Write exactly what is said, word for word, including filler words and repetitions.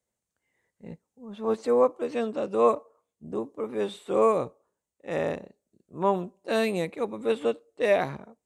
Você é o apresentador do professor é, Montanha, que é o professor Terra.